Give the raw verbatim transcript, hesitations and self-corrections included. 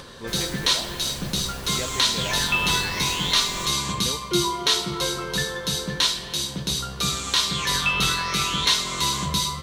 Você viverá e aprenderá meu filho.